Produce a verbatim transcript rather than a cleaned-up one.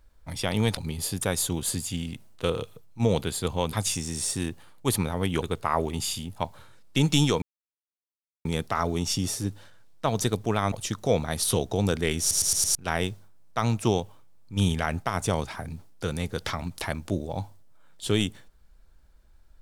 想象，因为孔明是在十五世纪的末的时候，他其实是为什么他会有这个达文西？哈，鼎鼎有名的达文西是到这个布拉去购买手工的蕾丝，来当做米兰大教堂的那个弹布哦，所以